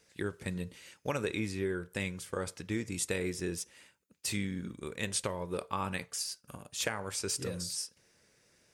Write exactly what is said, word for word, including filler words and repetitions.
your opinion, one of the easier things for us to do these days is to install the Onyx uh, shower systems. Yes.